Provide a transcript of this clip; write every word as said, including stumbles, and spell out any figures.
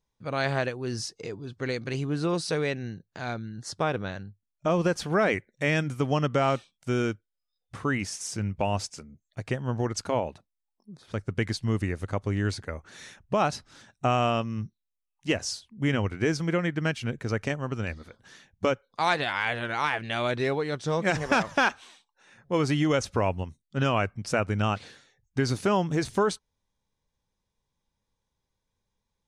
but I heard it was it was brilliant. But he was also in um, Spider-Man. Oh, that's right. And the one about the priests in Boston. I can't remember what it's called. It's like the biggest movie of a couple of years ago. But um, yes, we know what it is, and we don't need to mention it because I can't remember the name of it. But I don't, I don't know. I have no idea what you're talking about. Well, it was a U S problem. No, I sadly not. There's a film. His first